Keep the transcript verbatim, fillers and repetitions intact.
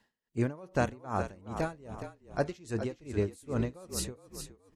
e una volta arrivata in Italia ha deciso di aprire il suo negozio